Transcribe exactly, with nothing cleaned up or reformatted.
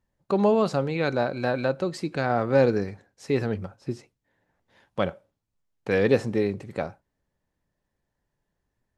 Como vos, amiga, la, la, la tóxica verde. Sí, esa misma, sí, sí. Bueno, te deberías sentir identificada.